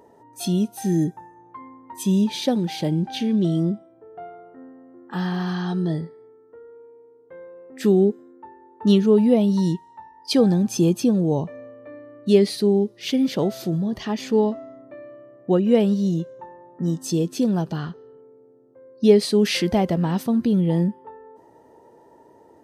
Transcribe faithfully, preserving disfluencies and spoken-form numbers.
及子及圣神之名，阿们。主，你若愿意，就能洁净我。耶稣伸手抚摸他说，我愿意，你洁净了吧。耶稣时代的麻风病人